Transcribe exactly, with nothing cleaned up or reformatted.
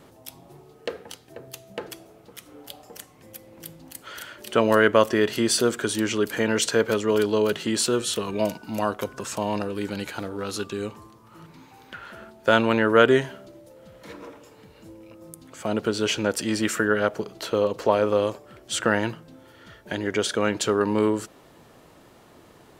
Don't worry about the adhesive, because usually painter's tape has really low adhesive, so it won't mark up the phone or leave any kind of residue. Then when you're ready, find a position that's easy for your app to apply the screen, and you're just going to remove